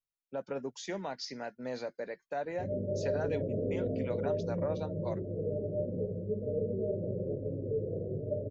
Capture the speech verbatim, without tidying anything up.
La producció màxima admesa per hectàrea serà de huit mil quilograms d'arròs amb corc.